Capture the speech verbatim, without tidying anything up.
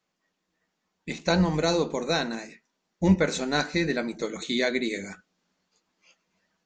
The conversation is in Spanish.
Está nombrado por Dánae, un personaje de la mitología griega.